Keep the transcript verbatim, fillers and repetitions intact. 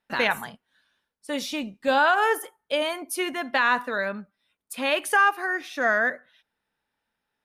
family. So she goes into the bathroom, takes off her shirt,